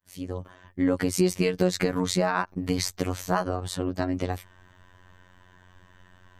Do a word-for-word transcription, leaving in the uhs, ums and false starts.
Lo que sí es cierto es que Rusia ha destrozado absolutamente la